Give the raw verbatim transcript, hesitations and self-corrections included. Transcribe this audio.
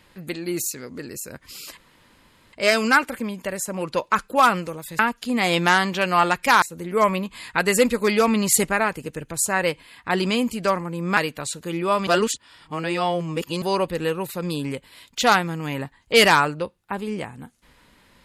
Bellissimo, bellissimo. E un'altra che mi interessa molto: a quando la festa macchina e mangiano alla casa degli uomini, ad esempio quegli uomini separati che per passare alimenti dormono in maritas, che gli uomini hanno un lavoro per le loro famiglie. Ciao Emanuela. Eraldo, Avigliana.